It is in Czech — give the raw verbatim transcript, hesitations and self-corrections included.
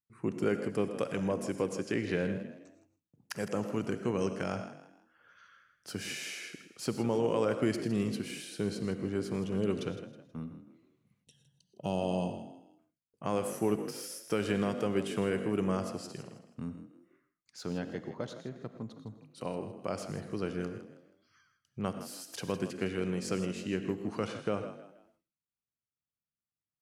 furt jako to, ta emancipace těch žen je tam furt jako velká, což se pomalu, ale jako jistě mění, což si myslím, jako, že je samozřejmě dobře. Hmm. A, ale furt ta žena tam většinou je jako v domácnosti. No. Hmm. Jsou nějaké kuchařky v Japonsku? Jsou, pár jsem jako zažil. Nad třeba teďka, že nejslavnější jako kuchařka